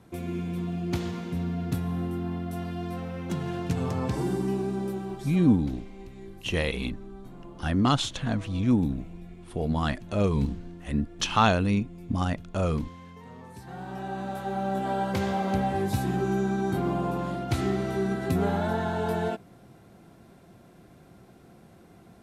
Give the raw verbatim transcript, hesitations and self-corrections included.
You, Jane. I must have you for my own, entirely my own.